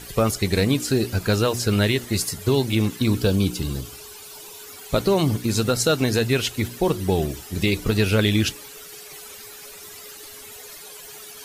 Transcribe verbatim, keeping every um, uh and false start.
испанской границы оказался на редкость долгим и утомительным. Потом, из-за досадной задержки в Портбоу, где их продержали лишь